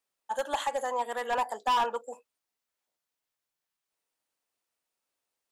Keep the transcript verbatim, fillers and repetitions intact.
هتطلع حاجة تانية غير اللي أنا أكلتها عندكم؟